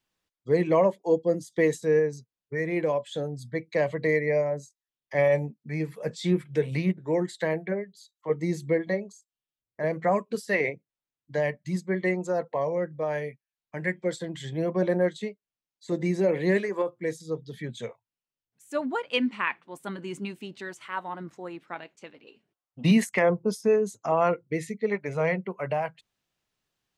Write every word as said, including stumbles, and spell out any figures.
Very lot of open spaces, varied options, big cafeterias, and we've achieved the LEED Gold standards for these buildings. And I'm proud to say that these buildings are powered by one hundred percent renewable energy. So these are really workplaces of the future. So, what impact will some of these new features have on employee productivity? These campuses are basically designed to adapt